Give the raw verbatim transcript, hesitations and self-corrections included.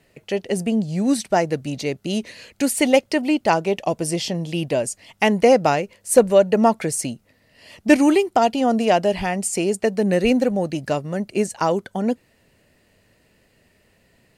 is being used by the B J P to selectively target opposition leaders and thereby subvert democracy. The ruling party, on the other hand, says that the Narendra Modi government is out on a